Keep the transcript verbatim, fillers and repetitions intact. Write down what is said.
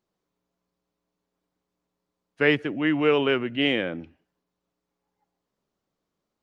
Faith that we will live again.